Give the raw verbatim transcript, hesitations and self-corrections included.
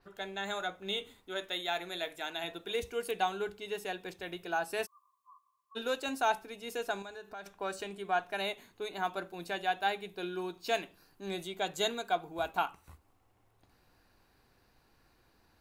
करना है और अपनी जो है तैयारी में लग जाना है। तो प्ले स्टोर से डाउनलोड कीजिए self study classes. Trilochan Shastri ji से संबंधित फर्स्ट क्वेश्चन की बात करें तो यहाँ पर पूछा जाता है कि त्रिलोचन जी का जन्म कब हुआ था।